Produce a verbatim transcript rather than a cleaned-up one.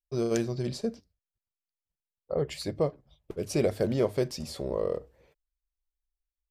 de Resident Evil sept? Ah ouais, tu sais pas. Bah, tu sais, la famille, en fait, ils sont, euh,